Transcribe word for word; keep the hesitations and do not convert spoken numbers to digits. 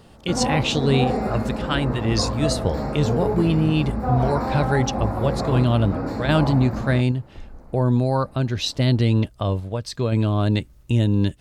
It's actually of the kind that is useful. Is what we need more coverage of what's going on on the ground in Ukraine, or more understanding of what's going on in